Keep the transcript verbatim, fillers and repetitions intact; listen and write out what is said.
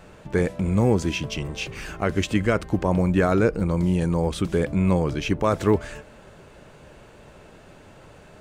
nouăsprezece nouăzeci și cinci. A câștigat Cupa Mondială în o mie nouă sute nouăzeci și patru,